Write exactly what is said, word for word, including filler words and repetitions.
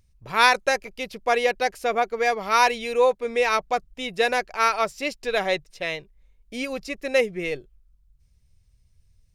भारतक किछु पर्यटकसभक व्यवहार यूरोपमे आपत्तिजनक आ अशिष्ट रहैत छनि। ई उचित नहि भेल।